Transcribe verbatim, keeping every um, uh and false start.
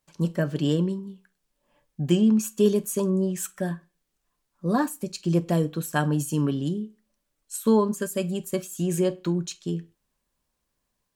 ни ко времени. Дым стелется низко, ласточки летают у самой земли, солнце садится в сизые тучки.